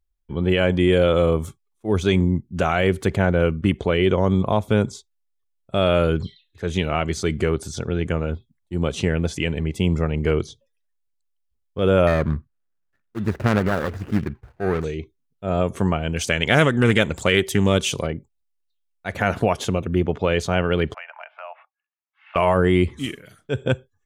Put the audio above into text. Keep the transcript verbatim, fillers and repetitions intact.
the idea of forcing dive to kind of be played on offense. Uh, because, you know, obviously goats isn't really going to do much here unless the enemy team's running goats. But um, it just kind of got executed poorly, uh, from my understanding. I haven't really gotten to play it too much. Like, I kind of watched some other people play, so I haven't really played it myself. Sorry. Yeah.